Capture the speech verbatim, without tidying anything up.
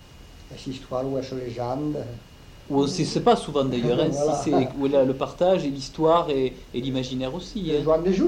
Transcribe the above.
Ou si c'est pas souvent d'ailleurs, hein, voilà. Si c'est voilà, le partage et l'histoire et, et l'imaginaire aussi. Hein.